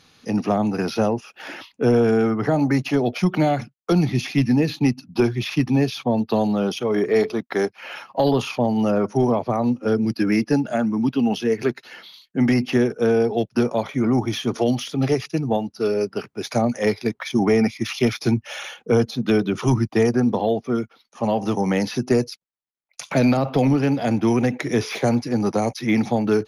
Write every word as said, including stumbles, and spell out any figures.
in Vlaanderen zelf. Uh, we gaan een beetje op zoek naar een geschiedenis, niet de geschiedenis, want dan uh, zou je eigenlijk uh, alles van uh, vooraf aan uh, moeten weten. En we moeten ons eigenlijk een beetje uh, op de archeologische vondsten richten, want uh, er bestaan eigenlijk zo weinig geschriften uit de, de vroege tijden, behalve vanaf de Romeinse tijd. En na Tongeren en Doornik is Gent inderdaad een van de